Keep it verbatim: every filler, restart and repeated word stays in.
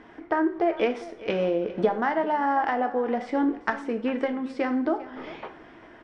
importante es eh, llamar a la, a la población a seguir denunciando